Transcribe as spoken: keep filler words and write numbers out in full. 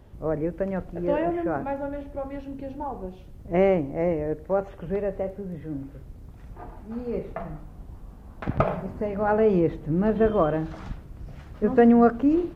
Olha, eu tenho aqui então a é chave. Mais ou menos para o mesmo que as malvas? É, é, pode-se cozer até tudo junto. E este? Este é igual a este, mas agora eu tenho aqui